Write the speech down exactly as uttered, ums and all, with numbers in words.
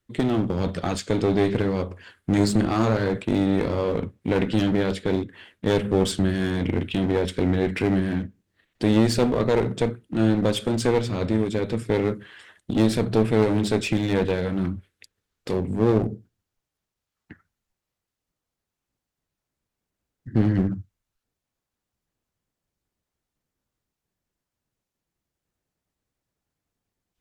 कि ना बहुत आजकल तो देख रहे हो आप न्यूज़ में आ रहा है कि अ, लड़कियां भी आजकल एयरफोर्स में हैं, लड़कियां भी आजकल मिलिट्री में हैं। तो ये सब अगर जब अ, बचपन से अगर शादी हो जाए तो फिर ये सब तो फिर उनसे छीन लिया जाएगा ना। तो वो हम्म हम्म,